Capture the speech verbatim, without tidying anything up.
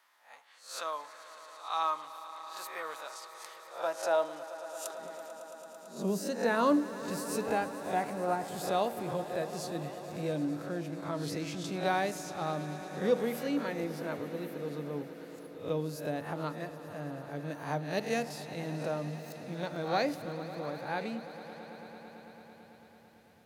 Okay? So, um, just bear with us. But, um, so we'll sit down, just sit back and relax yourself. We hope that this would be an encouragement conversation to you guys. Um, real briefly, my name is Matt Woodley, for those of the, those that have not met, uh, I've met, I haven't met yet. And um, you met my wife, my wonderful wife, Abby.